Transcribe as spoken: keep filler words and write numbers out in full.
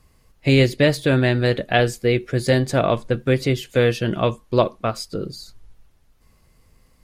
He is best remembered as the presenter of the British version of "Blockbusters".